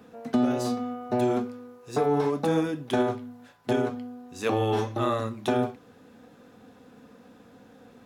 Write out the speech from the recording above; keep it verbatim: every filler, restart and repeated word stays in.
basse, deux, zéro, deux, deux, deux, zéro, un, deux.